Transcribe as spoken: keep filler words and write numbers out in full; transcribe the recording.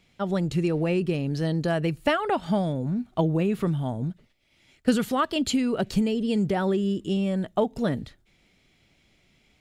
traveling to the away games, and uh, they found a home away from home because they're flocking to a Canadian deli in Oakland.